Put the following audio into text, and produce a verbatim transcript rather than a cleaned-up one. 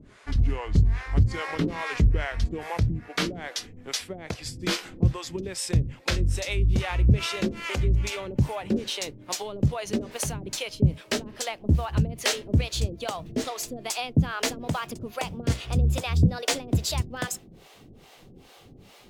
Yours. I take my knowledge back, feel my people black. In fact, you see, others will listen when it's an idiotic mission. Niggas be on the court hitching. I'm boiling poison up inside the kitchen. When I collect my thought, I'm mentally enriching. Yo, close to the end times, I'm about to correct mine and internationally plan to check rhymes.